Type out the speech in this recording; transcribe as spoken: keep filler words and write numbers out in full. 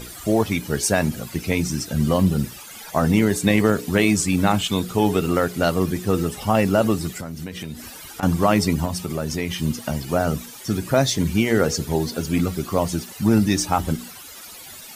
forty percent of the cases in London. Our nearest neighbour raised the national COVID alert level because of high levels of transmission and rising hospitalisations as well. So the question here, I suppose, as we look across is, will this happen